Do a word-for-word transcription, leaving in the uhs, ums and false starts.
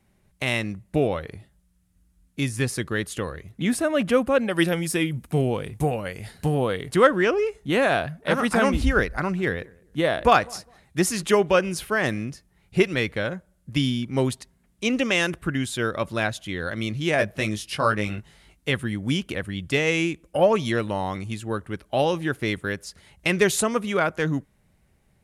And boy, is this a great story. You sound like Joe Budden every time you say boy. Boy. Boy. Do I really? Yeah. Every I time I don't you... hear it. I don't hear it. Yeah. But this is Joe Budden's friend, Hitmaker, the most in-demand producer of last year. I mean, he had things charting every week, every day, all year long. He's worked with all of your favorites. And there's some of you out there who